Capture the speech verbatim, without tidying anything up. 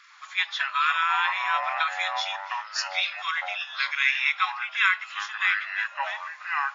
काफी अच्छा आ रहा है, यहाँ पर काफी अच्छी स्क्रीन क्वालिटी लग रही है, कंप्लीटली आर्टिफिशियल लाइटिंग में हुआ है।